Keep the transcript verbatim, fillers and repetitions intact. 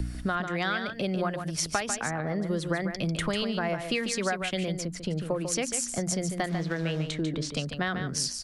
Madrian, in one of the Spice Islands, was rent in twain by a fierce eruption in sixteen forty-six, and since then has remained two distinct mountains.